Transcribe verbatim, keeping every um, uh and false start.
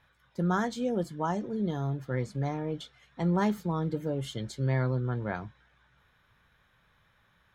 DiMaggio is widely known for his marriage and lifelong devotion to Marilyn Monroe.